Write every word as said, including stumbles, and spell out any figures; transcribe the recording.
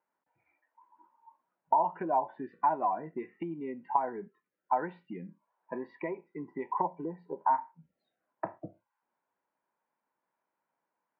Archelaus's ally, the Athenian tyrant Aristion, had escaped into the Acropolis of Athens.